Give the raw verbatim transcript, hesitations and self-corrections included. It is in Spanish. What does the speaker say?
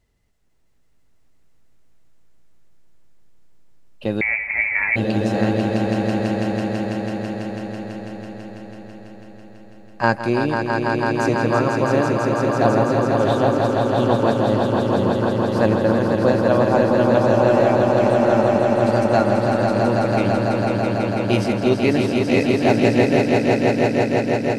Que du- Aquí se te van a poner tú no puedes o sea, literalmente puedes trabajar de una manera y si tú tienes